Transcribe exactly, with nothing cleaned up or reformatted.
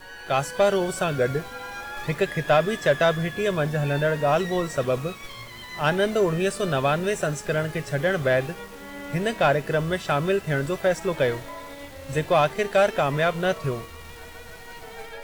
Kasparov सां गॾु हिक ख़िताबी चटाभेटीअ मंझि हलंदड़ ॻाल्हि ॿोल सबबि आनंद उणिवीह सौ नवानवे संस्करण खे छॾण बैदि हिन कार्यक्रम में शामिल थियण जो फ़ैसिलो कयो, जेको आख़िरकार कामयाब न थियो।